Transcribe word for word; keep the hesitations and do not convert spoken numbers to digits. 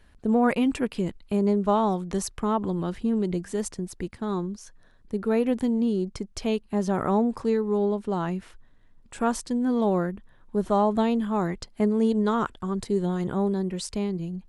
The more intricate and involved this problem of human existence becomes, the greater the need to take as our own clear rule of life, "Trust in the Lord with all thine heart, and lean not unto thine own understanding.